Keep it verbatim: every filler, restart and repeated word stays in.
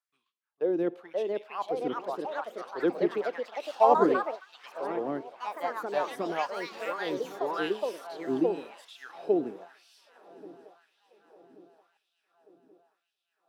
They're, they're preaching the opposite of the gospel. They're preaching poverty. Lord, that somehow leads to your holiness.